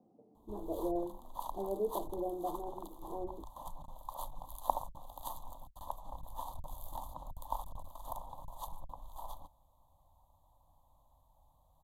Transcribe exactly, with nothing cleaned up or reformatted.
Not that well. I already talked to them, but now I'm